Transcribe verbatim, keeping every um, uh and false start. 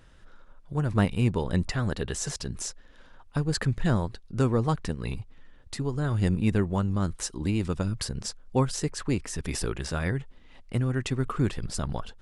one of my able and talented assistants, I was compelled, though reluctantly, to allow him either one month's leave of absence or six weeks if he so desired, in order to recruit him somewhat,